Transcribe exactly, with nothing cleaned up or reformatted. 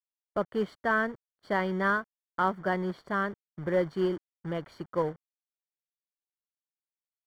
Pakistan, China, Afghanistan, Brazil, Mexico.